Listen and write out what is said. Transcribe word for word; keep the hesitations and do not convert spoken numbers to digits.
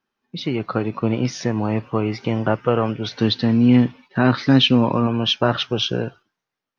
میشه یه کاری کنی این سه ماه پاییز که اینقدر برام دوست داشتنیه تلخ نشه و آرامش بخش باشه؟